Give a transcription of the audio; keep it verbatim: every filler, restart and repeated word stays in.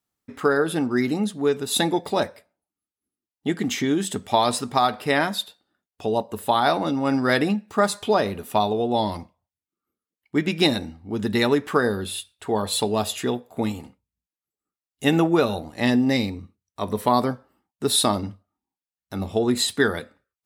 prayers and readings with a single click. You can choose to pause the podcast, pull up the file, and when ready, press play to follow along. We begin with the daily prayers to our Celestial Queen. In the will and name of the Father, the Son, and the Holy Spirit.